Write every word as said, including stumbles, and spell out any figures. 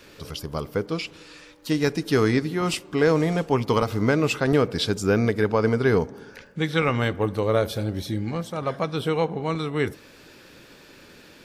το φεστιβάλ φέτος και γιατί και ο ίδιος πλέον είναι πολιτογραφημένος Χανιώτης, έτσι δεν είναι, κύριε Παπαδημητρίου? Δεν ξέρω αν με πολιτογράφησαν επισήμως, αλλά πάντως εγώ από μόνος μου ήρθα.